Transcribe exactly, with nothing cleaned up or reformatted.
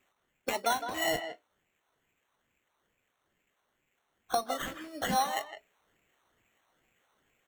Ya ben de hava ısınınca